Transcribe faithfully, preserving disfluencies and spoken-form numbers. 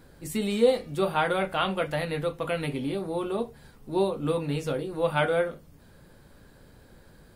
इसीलिए जो हार्डवेयर काम करता है नेटवर्क पकड़ने के लिए वो लोग वो लोग नहीं सॉरी वो हार्डवेयर